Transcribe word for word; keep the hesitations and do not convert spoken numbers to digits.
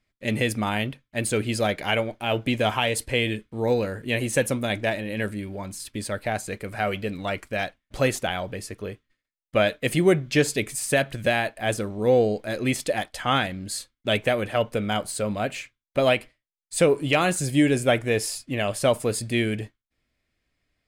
in his mind. And so he's like, I don't, I'll be the highest paid roller. You know, he said something like that in an interview once to be sarcastic of how he didn't like that play style, basically. But if he would just accept that as a role, at least at times, like that would help them out so much. But like, so Giannis is viewed as like this, you know, selfless dude.